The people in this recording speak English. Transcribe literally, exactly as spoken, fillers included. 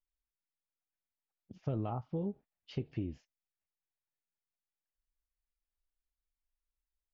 Falafel, chickpeas.